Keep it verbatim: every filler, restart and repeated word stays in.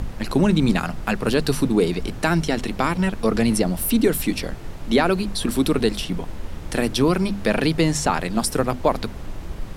Nel Comune di Milano, al progetto Foodwave e tanti altri partner, organizziamo Feed Your Future, dialoghi sul futuro del cibo. Tre giorni per ripensare il nostro rapporto